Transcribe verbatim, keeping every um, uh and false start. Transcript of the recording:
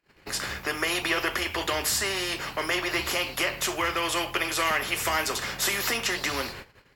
that maybe other people don't see, or maybe they can't get to where those openings are, and he finds those. So you think you're doing